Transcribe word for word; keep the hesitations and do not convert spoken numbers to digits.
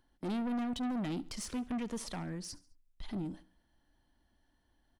Then he went out in the night to sleep under the stars, penniless.